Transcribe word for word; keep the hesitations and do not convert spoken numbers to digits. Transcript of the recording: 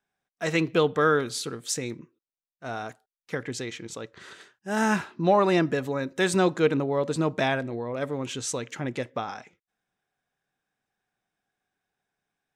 I think Bill Burr's sort of same uh, characterization is like, ah, morally ambivalent. There's no good in the world. There's no bad in the world. Everyone's just like trying to get by.